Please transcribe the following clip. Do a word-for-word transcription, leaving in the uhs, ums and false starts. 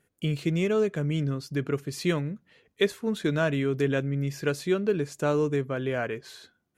Ingeniero de caminos de profesión, es funcionario de la Administración del Estado de Baleares.